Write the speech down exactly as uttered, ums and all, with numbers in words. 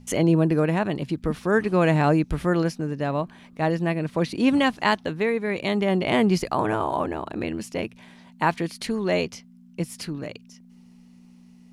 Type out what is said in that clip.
anyone to go to heaven. If you prefer to go to hell, you prefer to listen to the devil, God is not going to force you. Even if at the very, very end, end, end, you say, oh no, oh no, I made a mistake. After it's too late, it's too late.